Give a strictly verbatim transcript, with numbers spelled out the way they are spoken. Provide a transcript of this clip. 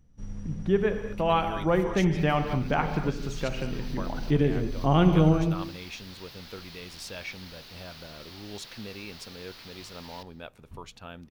Give it thought, write things down, come back to this discussion if you want. It is an ongoing. Nominations within thirty days of session, but have uh, the Rules Committee and some of the other committees that I'm on. We met for the first time